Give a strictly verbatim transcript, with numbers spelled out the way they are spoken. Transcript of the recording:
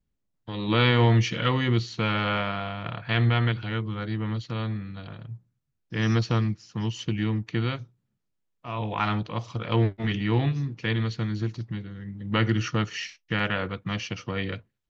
والله هو مش قوي، بس آه، أحيانا بعمل حاجات غريبة مثلا. آه، يعني مثلا في نص اليوم كده أو على متأخر أوي من اليوم تلاقيني مثلا نزلت اتم- بجري شوية في الشارع، بتمشى شوية.